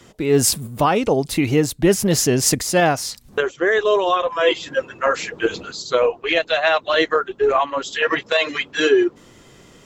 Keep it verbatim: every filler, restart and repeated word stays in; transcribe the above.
is vital to his business's success. There's very little automation in the nursery business, so we have to have labor to do almost everything we do.